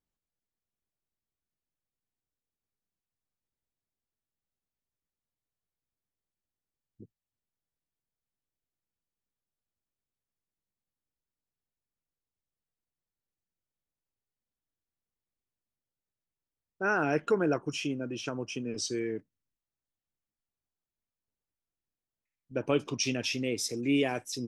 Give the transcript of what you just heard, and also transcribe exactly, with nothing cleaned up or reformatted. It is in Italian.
Ah, è come la cucina, diciamo, cinese. Beh, poi cucina cinese, lì a